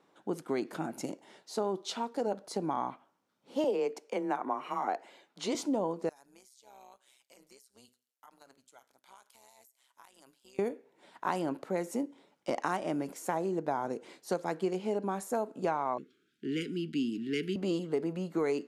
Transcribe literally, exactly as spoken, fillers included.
with great content. So chalk it up to my head and not my heart. Just know that I missed y'all. And this week, I'm going to be dropping a podcast. I am here. I am present. And I am excited about it. So if I get ahead of myself, y'all, let me be. Let me be. Let me be great.